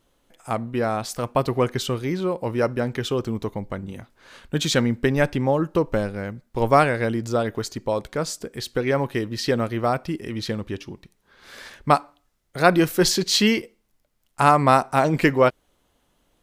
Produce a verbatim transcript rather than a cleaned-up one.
abbia strappato qualche sorriso o vi abbia anche solo tenuto compagnia. Noi ci siamo impegnati molto per provare a realizzare questi podcast e speriamo che vi siano arrivati e vi siano piaciuti. Ma Radio F S C ama anche guardare